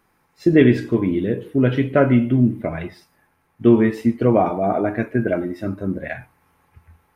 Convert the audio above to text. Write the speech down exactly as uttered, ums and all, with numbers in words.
Sede vescovile fu la città di Dumfries, dove si trovava la cattedrale di Sant'Andrea.